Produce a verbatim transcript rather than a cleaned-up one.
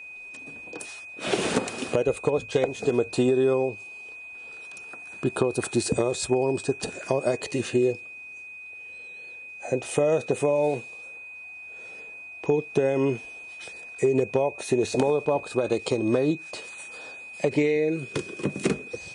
But of course change the material because of these earthworms that are active here. And first of all, put them in a box, in a smaller box where they can mate again.